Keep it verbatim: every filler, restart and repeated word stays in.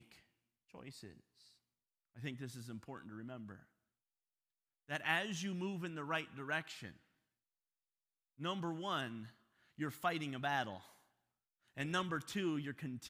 choices. I think this is important to remember. That as you move in the right direction, number one, you're fighting a battle. And number two, you're continuing